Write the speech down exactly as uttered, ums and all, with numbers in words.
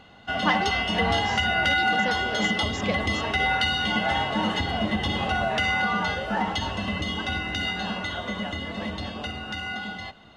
But I think it was twenty percent because I was scared of the side.